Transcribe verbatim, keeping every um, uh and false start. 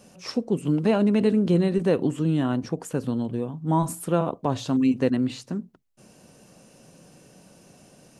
Çok uzun ve animelerin geneli de uzun yani çok sezon oluyor. Monster'a başlamayı denemiştim.